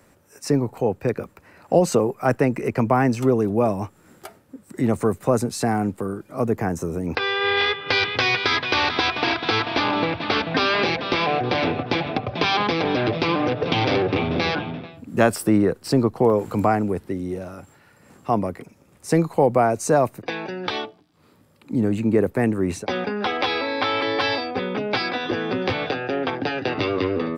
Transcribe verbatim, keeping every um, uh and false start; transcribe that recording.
single coil pickup. Also, I think it combines really well, you know, for a pleasant sound for other kinds of things. That's the uh, single coil combined with the uh, humbucker. Single coil by itself, you know, you can get a Fendery sound.